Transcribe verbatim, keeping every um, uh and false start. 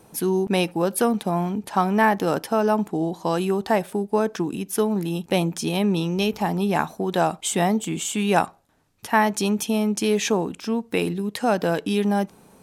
阻美国总统唐纳德·特朗普和犹太复国主义总理本杰明·内塔尼亚胡的选举需要。他今天接受朱贝鲁特的伊尔纳